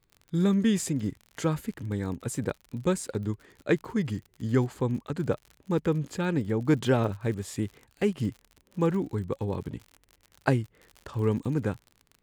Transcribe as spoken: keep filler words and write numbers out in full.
ꯂꯝꯕꯤꯁꯤꯡꯒꯤ traffic ꯃꯌꯥꯝ ꯑꯁꯤꯗ bus ꯑꯗꯨ ꯑꯩꯈꯣꯏꯒꯤ ꯌꯧꯐꯝ ꯑꯗꯨꯗ ꯃꯇꯝꯆꯥꯅ ꯌꯧꯒꯗ꯭ꯔꯥ ꯍꯥꯏꯕꯁꯤ ꯑꯩꯒꯤ ꯃꯔꯨꯑꯣꯏꯕ ꯑꯋꯥꯕꯅꯤ꯫ ꯑꯩ ꯊꯧꯔꯝ ꯑꯃꯗ